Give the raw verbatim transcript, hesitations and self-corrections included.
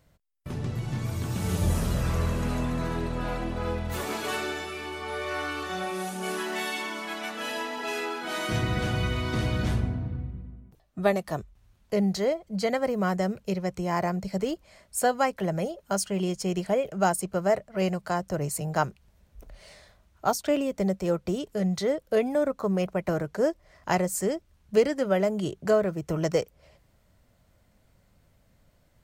வணக்கம். இன்று ஜனவரி மாதம் இருபத்தி ஆறாம் திகதி செவ்வாய்க்கிழமை. ஆஸ்திரேலிய செய்திகள் வாசிப்பவர் ரேணுகா துரைசிங்கம். ஆஸ்திரேலிய தினத்தையொட்டி இன்று எண்ணூறுக்கும் மேற்பட்டோருக்கு அரசு விருது வழங்கி கௌரவித்துள்ளது.